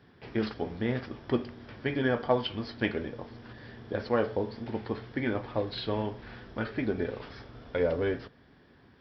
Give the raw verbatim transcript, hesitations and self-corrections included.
is for a man to put fingernail polish on his fingernails. That's right, folks. I'm going to put fingernail polish on my fingernails. Are y'all ready?